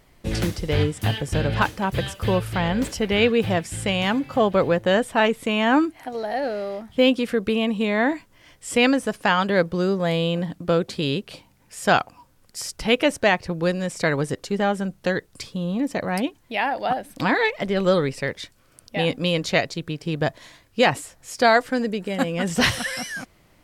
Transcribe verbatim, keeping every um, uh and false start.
To today's episode of Hot Topics Cool Friends. Today we have Sam Colbert with us. Hi, Sam. Hello. Thank you for being here. Sam is the founder of Blue Lane Boutique. So, take us back to when this started. Was it two thousand thirteen? Is that right? Yeah, it was. All right. I did a little research. Yeah. Me, me and ChatGPT. But yes, start from the beginning.